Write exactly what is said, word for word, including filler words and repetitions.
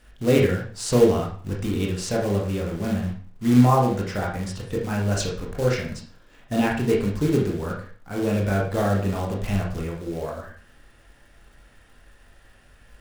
Later, Sola, with the aid of several of the other women, remodeled the trappings to fit my lesser proportions, and after they completed the work, I went about garbed in all the panoply of war.